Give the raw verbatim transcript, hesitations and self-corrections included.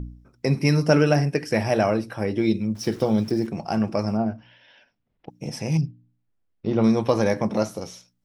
entiendo tal vez la gente que se deja de lavar el cabello y en cierto momento dice como, ah, no pasa nada. Puede ser. Y lo mismo pasaría con rastas.